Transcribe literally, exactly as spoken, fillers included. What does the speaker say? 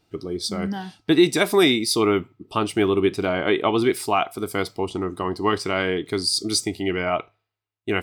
So, no. But it definitely sort of punched me a little bit today. I, I was a bit flat for the first portion of going to work today because I'm just thinking about, you know,